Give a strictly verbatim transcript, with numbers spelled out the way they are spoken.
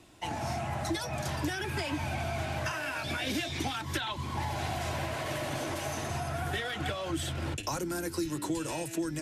Nope, not a thing. Ah, my hip popped out. There it goes. Automatically record all four